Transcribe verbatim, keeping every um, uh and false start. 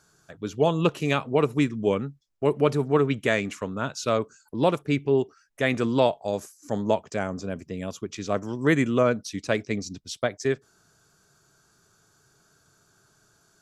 It was one looking at what have we won, what what have, what have we gained from that. So a lot of people gained a lot of from lockdowns and everything else, which is I've really learned to take things into perspective.